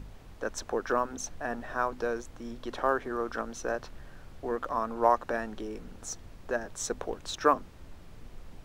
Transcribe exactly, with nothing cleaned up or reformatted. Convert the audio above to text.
that support drums, and how does the Guitar Hero drum set work on Rock Band games that supports drum.